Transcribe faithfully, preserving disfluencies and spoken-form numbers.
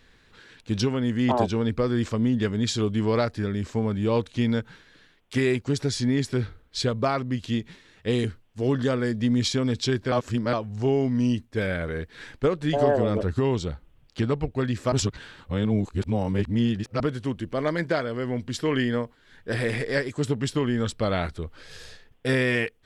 che giovani vite, oh. giovani padri di famiglia venissero divorati dal linfoma di Hodgkin, che questa sinistra si abbarbichi e voglia le dimissioni eccetera, a vomitare. Però ti dico eh. anche un'altra cosa, che dopo quelli fa sapete tutti, il parlamentare aveva un pistolino e, e questo pistolino ha sparato. E